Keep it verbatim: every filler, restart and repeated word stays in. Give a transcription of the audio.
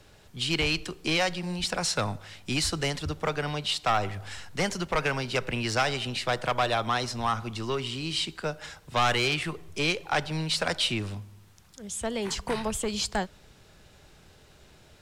Direito e Administração. Isso dentro do programa de estágio. Dentro do programa de aprendizagem, a gente vai trabalhar mais no arco de logística, varejo e administrativo. Excelente. Como você está